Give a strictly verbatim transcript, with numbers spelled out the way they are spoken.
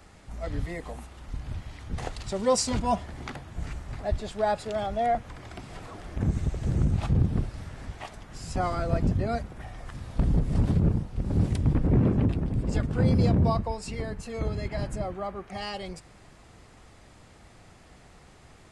of your vehicle. So real simple. That just wraps around there. This is how I like to do it. These are premium buckles here too. They got uh, rubber padding.